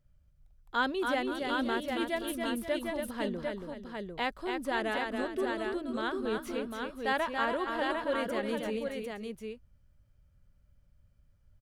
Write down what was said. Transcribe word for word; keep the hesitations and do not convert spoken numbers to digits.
আমি জানি এই মাতৃযান স্কিমটা খুব ভালো। এখন যারা নতুন নতুন মা হয়েছে তারা আরও ভালো করে জানে যে